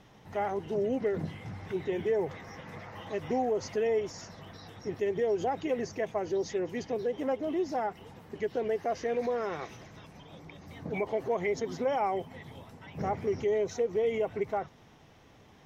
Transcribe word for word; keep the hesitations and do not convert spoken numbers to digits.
carro do Uber, entendeu? É duas, três, entendeu? Já que eles querem fazer um serviço, então tem que legalizar, porque também está sendo uma, uma concorrência desleal, tá? Porque você vê aí aplicar